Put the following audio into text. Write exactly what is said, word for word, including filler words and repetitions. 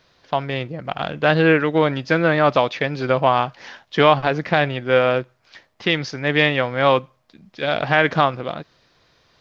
方便一点吧。但是如果你真正要找全职的话，主要还是看你的 Teams 那边有没有呃 headcount 吧。